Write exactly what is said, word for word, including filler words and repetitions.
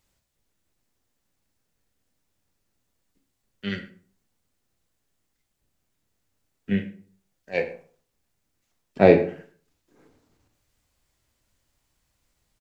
امم. امم. ايوه. ايوه.